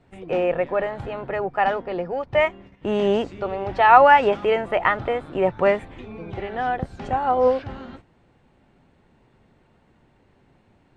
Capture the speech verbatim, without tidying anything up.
Eh, recuerden siempre buscar algo que les guste y tomen mucha agua y estírense antes y después de entrenar. Chao.